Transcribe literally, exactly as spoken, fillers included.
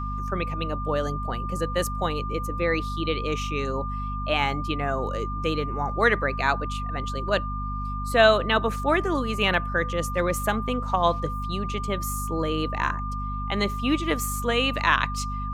from becoming a boiling point, because at this point it's a very heated issue, and you know they didn't want war to break out, which eventually it would. So now, before the Louisiana Purchase, there was something called the Fugitive Slave Act, and the Fugitive Slave Act